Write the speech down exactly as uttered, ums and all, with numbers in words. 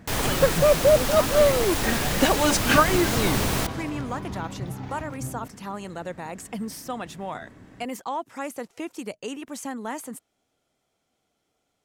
That was crazy! Premium luggage options, buttery soft Italian leather bags, and so much more. And is all priced at fifty to eighty percent less than